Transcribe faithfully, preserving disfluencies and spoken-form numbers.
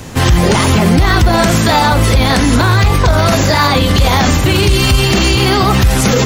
Like I never felt in my whole life, yeah, feel so